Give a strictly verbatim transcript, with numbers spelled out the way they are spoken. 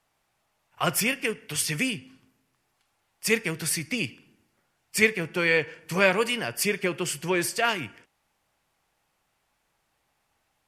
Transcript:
Ale cirkev, to ste vy. Cirkev, to si ty. Cirkev, to je tvoja rodina. Cirkev, to sú tvoje vzťahy.